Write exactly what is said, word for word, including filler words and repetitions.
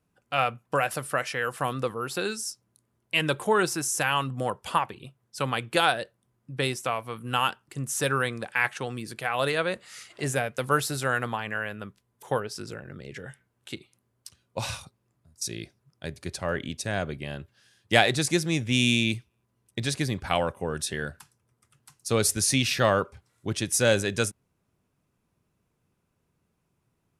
a breath of fresh air from the verses, and the choruses sound more poppy. So my gut, based off of not considering the actual musicality of it, is that the verses are in a minor and the choruses are in a major key. Oh, let's see. I guitar E tab again. Yeah, it just gives me the it just gives me power chords here. So it's the C sharp, which it says it doesn't